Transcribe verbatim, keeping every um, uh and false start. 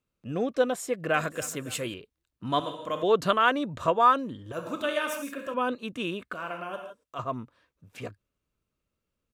नूतनस्य ग्राहकस्य विषये मम प्रबोधनानि भवान् लघुतया स्वीकृतवान् इति कारणात् अहं व्यग्रः।